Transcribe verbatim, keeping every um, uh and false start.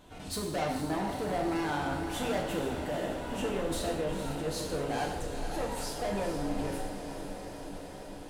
cudowną, która ma przyjaciółkę, żyją sobie od dwudziestu lat. To wspaniali ludzie.